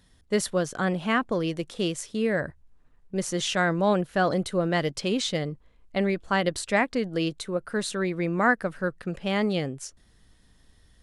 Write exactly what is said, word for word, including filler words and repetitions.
This was unhappily the case here. Missus Charmon fell into a meditation and replied abstractedly to a cursory remark of her companion's.